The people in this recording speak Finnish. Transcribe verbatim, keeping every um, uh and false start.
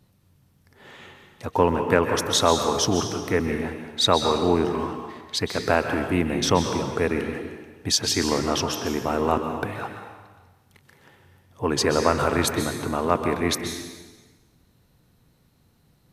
Ja kolme pelkosta sauvoi suurta kemiä, sauvoi luiroa sekä päätyi viimein Sompion perille, missä silloin asusteli vain lappeja. Oli siellä vanha ristimättömän Lapin risti.